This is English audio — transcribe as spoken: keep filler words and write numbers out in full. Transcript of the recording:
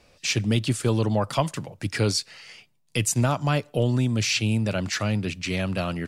should make you feel a little more comfortable, because it's not my only machine that I'm trying to jam down your